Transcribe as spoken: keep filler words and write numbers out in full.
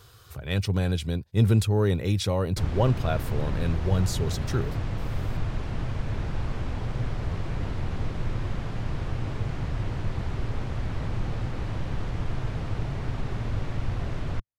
financial management, inventory, and H R into one platform and one source of truth.